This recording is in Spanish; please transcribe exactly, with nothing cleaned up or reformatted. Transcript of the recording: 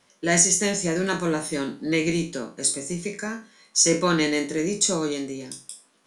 La existencia de una población negrito específica se pone en entredicho hoy en día.